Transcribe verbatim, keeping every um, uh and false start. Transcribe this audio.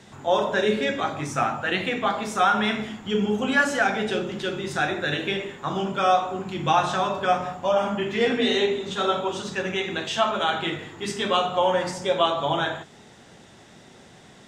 और तरीके पाकिस्तान तरीके पाकिस्तान में ये मुगलिया से आगे चलती चलती सारी तरीके हम उनका उनकी बादशाहत का और हम डिटेल में एक इंशाल्लाह कोशिश करेंगे एक नक्शा बना के किसके बाद कौन है इसके बाद कौन है।